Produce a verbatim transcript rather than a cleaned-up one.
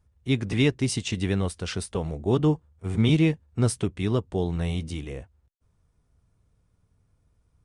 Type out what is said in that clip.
и к две тысячи девяносто шестому году в мире наступила полная идиллия.